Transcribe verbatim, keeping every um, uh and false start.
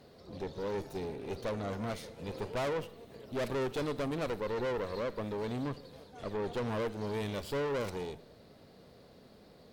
de poder este, estar una vez más en estos pagos y aprovechando también a recorrer obras, ¿verdad? Cuando venimos aprovechamos a ver cómo vienen las obras de